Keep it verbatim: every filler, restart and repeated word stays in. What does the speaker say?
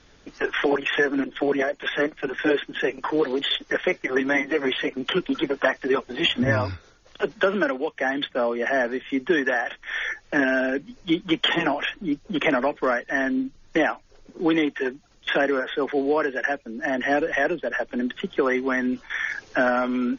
It's at forty-seven and forty-eight percent for the first and second quarter, which effectively means every second kick you give it back to the opposition. Now, mm. it doesn't matter what game style you have. If you do that, uh, you, you cannot you, you cannot operate. And now we need to say to ourselves, well, why does that happen, and how do, how does that happen? And particularly when um,